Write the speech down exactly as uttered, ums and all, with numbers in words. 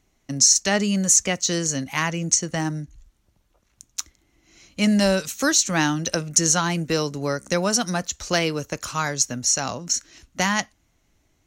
and studying the sketches and adding to them. In the first round of design build work, there wasn't much play with the cars themselves. That